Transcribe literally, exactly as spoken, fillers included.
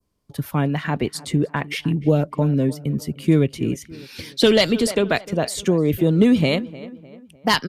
to find the habits to actually work on those insecurities. So let me just go back to that story. If you're new here, that